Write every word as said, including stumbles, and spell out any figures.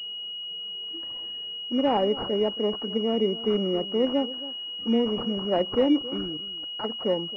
Нравится, я просто говорю, ты меня тоже можешь назвать М и Артем.